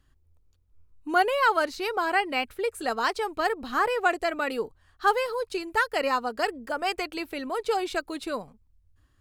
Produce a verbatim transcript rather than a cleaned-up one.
મને આ વર્ષે મારા નેટફ્લિક્સ લવાજમ પર ભારે વળતર મળ્યું. હવે હું ચિંતા કર્યા વગર ગમે તેટલી ફિલ્મો જોઈ શકું છું.